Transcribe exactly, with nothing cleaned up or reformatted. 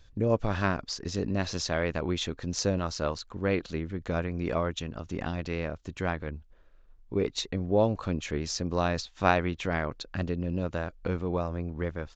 Nor perhaps is it necessary that we should concern ourselves greatly regarding the origin of the idea of the dragon, which in one country symbolized fiery drought and in another overwhelming river